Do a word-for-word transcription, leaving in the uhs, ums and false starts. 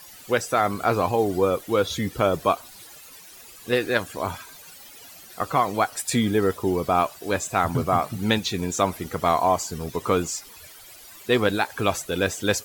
West Ham as a whole were, were superb, but they, they, uh, I can't wax too lyrical about West Ham without mentioning something about Arsenal, because they were lackluster. Let's let's